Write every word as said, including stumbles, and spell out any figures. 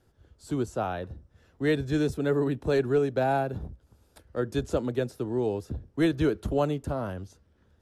suicide. We had to do this whenever we played really bad or did something against the rules. We had to do it twenty times.